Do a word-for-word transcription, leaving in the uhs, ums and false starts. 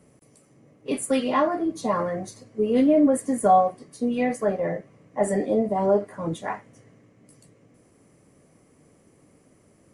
Its legality challenged, the union was dissolved two years later as an invalid contract.